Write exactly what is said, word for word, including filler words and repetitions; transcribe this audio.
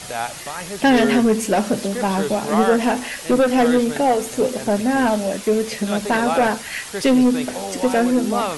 当然他们知道很多八卦，如果他如果他愿意告诉我的话，那我就成了八卦。这个这个叫什么？